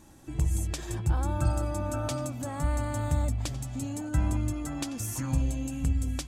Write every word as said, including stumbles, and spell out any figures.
All that you see.